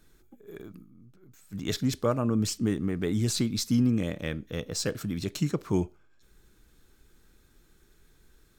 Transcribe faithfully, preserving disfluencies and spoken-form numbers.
øh, jeg skal lige spørge dig noget med, med, med, hvad I har set i stigning af, af, af salg, fordi hvis jeg kigger på